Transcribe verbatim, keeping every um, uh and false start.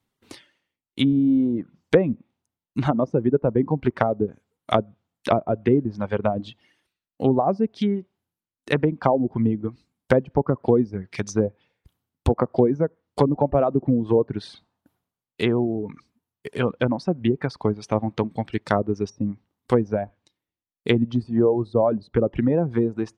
E, bem, a nossa vida tá bem complicada, a, a, a deles, na verdade. O Lazo é que é bem calmo comigo, pede pouca coisa, quer dizer, pouca coisa quando comparado com os outros. Eu, eu, eu não sabia que as coisas estavam tão complicadas assim. Pois é. Ele desviou os olhos pela primeira vez da